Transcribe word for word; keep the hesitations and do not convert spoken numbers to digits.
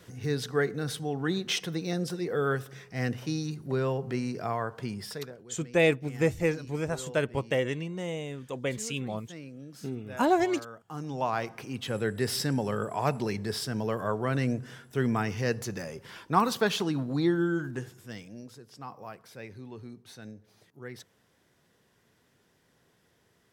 His greatness will reach to the ends of the earth and he will be our peace. Say that with Σουτέρ που δεν δε θα σουτάρει ποτέ, δεν είναι ο Ben Simmons. Mm. Αλλά δεν είναι... unlike each other, dissimilar, oddly dissimilar, are running through my head today. Not especially weird things. It's not like, say, hula hoops and race.